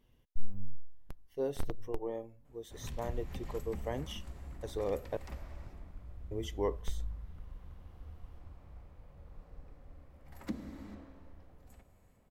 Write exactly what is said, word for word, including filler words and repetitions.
Thus the program was expanded to cover French as well as English works.